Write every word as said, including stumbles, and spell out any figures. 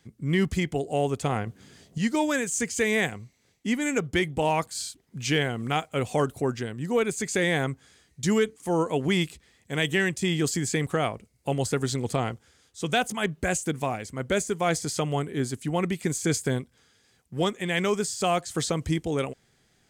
new people all the time. You go in at six a.m., even in a big box gym, not a hardcore gym. You go in at six a.m., do it for a week, and I guarantee you'll see the same crowd almost every single time. So that's my best advice. My best advice to someone is if you want to be consistent, one, and I know this sucks for some people that don't,